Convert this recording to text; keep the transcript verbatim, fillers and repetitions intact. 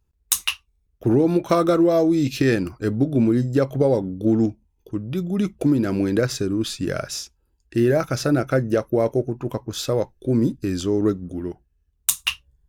Ku lw'omukaaga lwa wiiki eno ebbugumu lijja kuba waggulu ku diguli kkumi na mwenda Celsius era akasana kajja kwaka okutuuka ku ssaawa kkumi ez'olweggulo.